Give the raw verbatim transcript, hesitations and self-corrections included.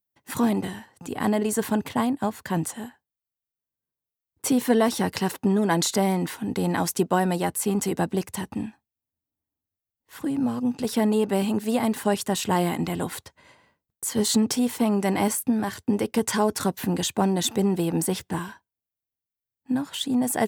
Freunde, die Anneliese von klein auf kannte. Tiefe Löcher klafften nun an Stellen, von denen aus die Bäume Jahrzehnte überblickt hatten. Frühmorgendlicher Nebel hing wie ein feuchter Schleier in der Luft. Zwischen tief hängenden Ästen machten dicke Tautropfen gesponnene Spinnweben sichtbar. Noch schien es, als